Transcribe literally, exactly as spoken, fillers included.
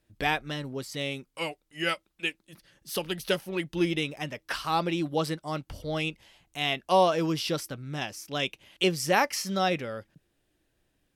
Batman was saying, oh, yeah, it, it, something's definitely bleeding, and the comedy wasn't on point, and, oh, it was just a mess. Like, if Zack Snyder